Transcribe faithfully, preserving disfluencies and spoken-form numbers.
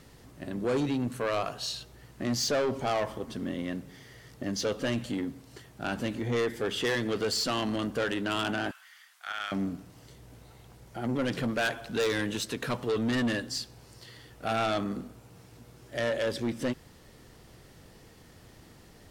and waiting for us. And so powerful to me. And and so thank you. Uh, thank you, Harry, for sharing with us Psalm one thirty-nine. I, um, I'm going to come back there in just a couple of minutes um, as we think